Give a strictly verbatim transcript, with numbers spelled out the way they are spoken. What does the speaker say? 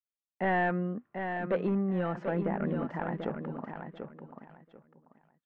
به این نیازهای درونی توجه بکنیم.